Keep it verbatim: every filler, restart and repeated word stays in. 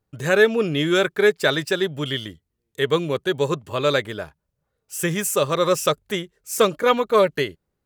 ସନ୍ଧ୍ୟାରେ ମୁଁ ନ୍ୟୁୟର୍କରେ ଚାଲି ଚାଲି ବୁଲିଲି ଏବଂ ମୋତେ ବହୁତ ଭଲ ଲାଗିଲା। ସେହି ସହରର ଶକ୍ତି ସଂକ୍ରାମକ ଅଟେ।